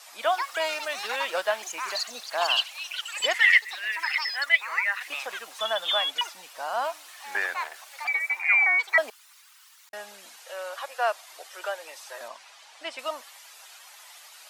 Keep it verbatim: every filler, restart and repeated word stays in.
이런 프레임을 늘 여당이 제기를 하니까 그래서 늘 그다음에 여야 합의 처리를 우선하는 거 아니겠습니까? 네네. 어, 합의가 뭐 불가능했어요. 근데 지금